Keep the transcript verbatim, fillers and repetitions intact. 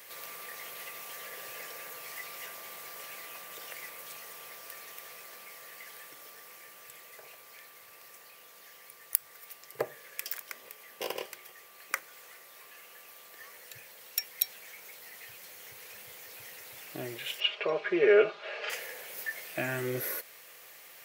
And just stop here and